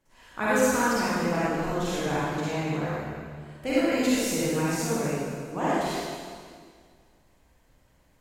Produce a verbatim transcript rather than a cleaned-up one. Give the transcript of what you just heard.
I was contacted by the publisher back in January. They were interested in my story. What?